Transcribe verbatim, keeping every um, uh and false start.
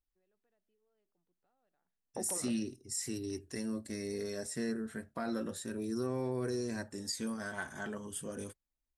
nivel operativo de computadora. ¿O cómo? Sí, sí, tengo que hacer respaldo a los servidores, atención a, a los usuarios